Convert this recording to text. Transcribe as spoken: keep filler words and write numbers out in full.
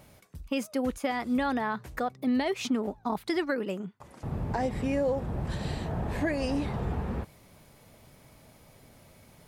His daughter, Nonna, got emotional after the ruling. I feel free.